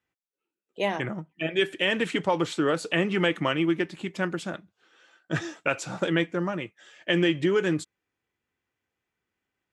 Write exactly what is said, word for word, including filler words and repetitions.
Yeah. You know, and if and if you publish through us and you make money, we get to keep ten percent. That's how they make their money. And they do it in